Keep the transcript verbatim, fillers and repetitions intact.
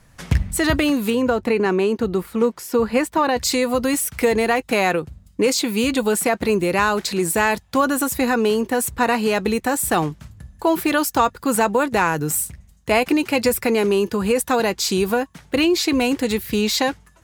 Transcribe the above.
Seja bem-vindo ao treinamento do fluxo restaurativo do Scanner Aitero. Neste vídeo você aprenderá a utilizar todas as ferramentas para a reabilitação. Confira os tópicos abordados: técnica de escaneamento restaurativa, preenchimento de ficha,